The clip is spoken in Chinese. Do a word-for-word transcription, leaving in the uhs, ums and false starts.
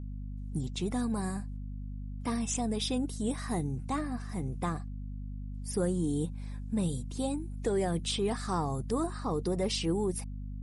你知道吗？大象的身体很大很大，所以每天都要吃好多好多的食物才